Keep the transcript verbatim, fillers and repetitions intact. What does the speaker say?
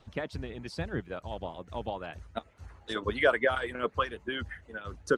catch in the in the center of that of all of all that. Yeah, well, you got a guy, you know, played at Duke, you know, took